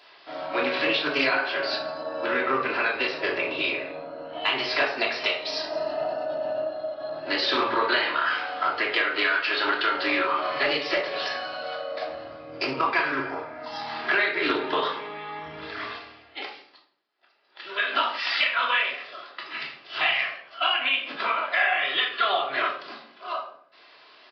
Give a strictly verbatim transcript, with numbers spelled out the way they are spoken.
When you've finished with the archers, we'll regroup in front of this building here and discuss next steps. Nessun problema. I'll take care of the archers and return to you. Then it's settled. In bocca al lupo. Crepi lupo. You will not get away. Hey, let go of me.